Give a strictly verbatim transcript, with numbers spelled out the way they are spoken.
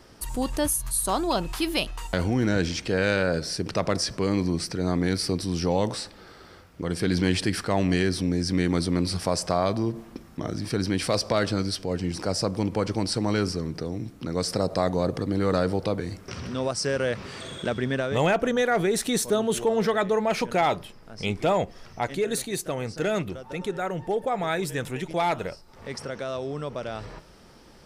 disputas só no ano que vem. É ruim, né? A gente quer sempre estar participando dos treinamentos, tanto dos jogos. Agora, infelizmente, a gente tem que ficar um mês, um mês e meio mais ou menos afastado. Mas, infelizmente, faz parte, né, do esporte. A gente nunca sabe quando pode acontecer uma lesão. Então, o negócio é tratar agora para melhorar e voltar bem. Não vai ser a primeira vez. Não é a primeira vez que estamos com um jogador machucado. Então, aqueles que estão entrando têm que dar um pouco a mais dentro de quadra. Extra cada um para